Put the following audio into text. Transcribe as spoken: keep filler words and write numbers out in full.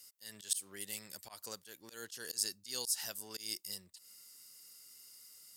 in just reading apocalyptic literature is it deals heavily in